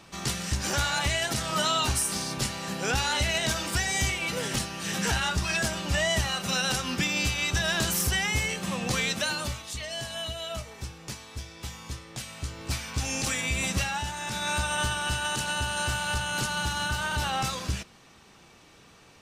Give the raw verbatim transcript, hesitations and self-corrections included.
I am lost, I am vain, I will never be the same without you, without